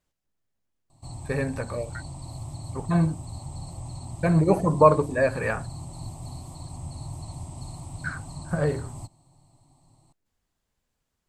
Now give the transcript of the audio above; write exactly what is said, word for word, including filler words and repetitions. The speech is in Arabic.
فهمتك اه. وكان كان بيخرج برضه في الاخر يعني. ايوه.